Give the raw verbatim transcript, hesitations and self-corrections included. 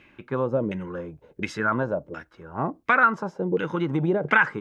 kilo za minulej, když si nám nezaplatil. Hm? Paránca sem bude chodit vybírat prachy.